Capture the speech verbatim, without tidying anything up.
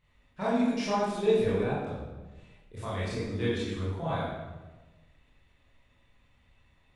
How do you contrive to live here without them, if I may take the liberty to inquire?